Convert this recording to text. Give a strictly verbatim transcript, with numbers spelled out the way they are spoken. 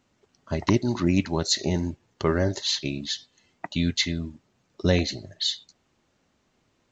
I didn't read what's in parentheses due to laziness.